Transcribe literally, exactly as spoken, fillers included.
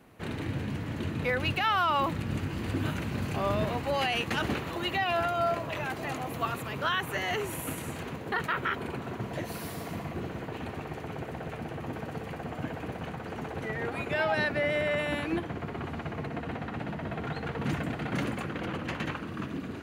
Here we go. Oh boy, up we go. Oh my gosh, I almost lost my glasses. Here we go, Evan.